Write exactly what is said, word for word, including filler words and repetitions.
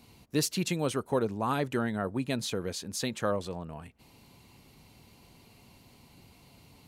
This teaching was recorded live during our weekend service in Saint Charles, Illinois.